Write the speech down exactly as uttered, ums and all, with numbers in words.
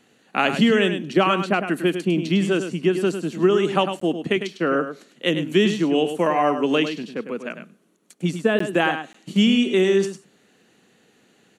Uh, here in John chapter fifteen, Jesus, he gives us this really helpful picture and visual for our relationship with him. He says that he is